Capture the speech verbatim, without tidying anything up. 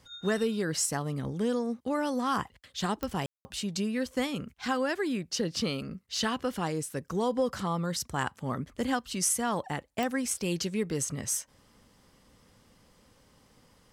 Whether you're selling a little or a lot, Shopify helps you do your thing, however you cha-ching. Shopify is the global commerce platform that helps you sell at every stage of your business.